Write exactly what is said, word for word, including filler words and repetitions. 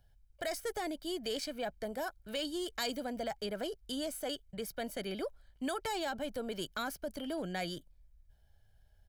ప్రస్తుతానికి దేశవ్యాప్తంగా వెయ్యి ఐదు వందల ఇరవై ఈఎస్ఐ డిస్పెన్సరీలు, నూట యాభై తొమ్మిది ఆస్పత్రులు ఉన్నాయి.